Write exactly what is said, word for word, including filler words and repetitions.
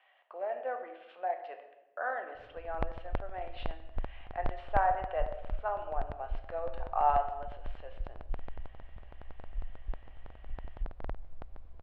Glenda reflected earnestly on this information and decided that someone must go to Ozma's assistance.